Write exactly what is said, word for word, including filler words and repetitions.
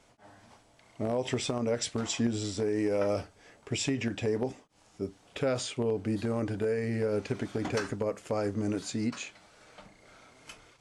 Now, Ultrasound Experts uses a uh, procedure table. The tests we'll be doing today uh, typically take about five minutes each.